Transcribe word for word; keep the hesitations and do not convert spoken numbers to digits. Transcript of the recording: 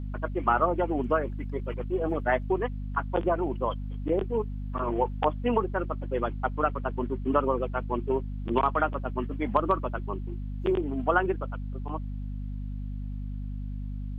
ପାଖାପାଖି ବାର ହଜାର ଉର୍ଦ୍ଧ୍ୱ ଏସିଡ୍ କେସ୍ ଅଛନ୍ତି ଏବଂ ରାୟପୁରରେ ସାତ ହଜାରରୁ ଉର୍ଦ୍ଧ୍ୱ ଅଛି। ଯେହେତୁ ପଶ୍ଚିମ ଓଡ଼ିଶାର କଥା କହିବା, ସାତୁଡ଼ା କଥା କୁହନ୍ତୁ, ସୁନ୍ଦରଗଡ଼ କଥା କୁହନ୍ତୁ, ନୂଆପଡ଼ା କଥା କୁହନ୍ତୁ କି ବରଗଡ଼ କଥା କୁହନ୍ତୁ କି ବଲାଙ୍ଗୀର କଥା କୁହନ୍ତୁ, ସମସ୍ତ